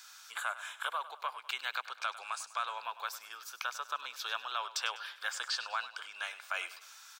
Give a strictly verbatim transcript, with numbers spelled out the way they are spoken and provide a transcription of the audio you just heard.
Ikga re ba kopa go kenya ka potlako masepala wa Makwasi Hills tla sa tsamaiso ya molaotheo ya section one three nine five.